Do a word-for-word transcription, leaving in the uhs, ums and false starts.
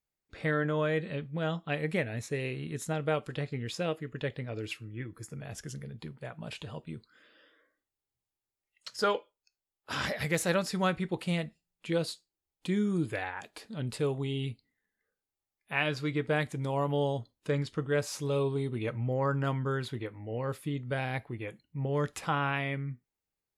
paranoid. Well, I, again, I say it's not about protecting yourself. You're protecting others from you, because the mask isn't going to do that much to help you. So I, I guess I don't see why people can't just do that until we, as we get back to normal, things progress slowly. We get more numbers. We get more feedback. We get more time.